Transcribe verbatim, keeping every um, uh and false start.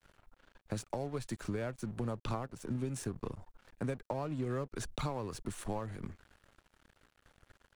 has always declared that Bonaparte is invincible and that all Europe is powerless before him.